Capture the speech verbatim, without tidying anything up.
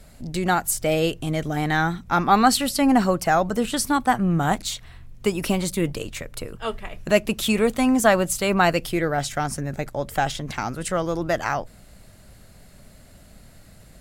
Do not stay in Atlanta um, unless you're staying in a hotel, but there's just not that much that you can't just do a day trip to. Okay. Like the cuter things, I would stay by the cuter restaurants in the like old-fashioned towns, which are a little bit out.